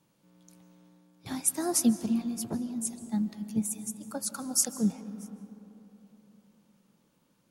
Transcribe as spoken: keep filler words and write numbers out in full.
Los estados imperiales podían ser tanto eclesiásticos como seculares.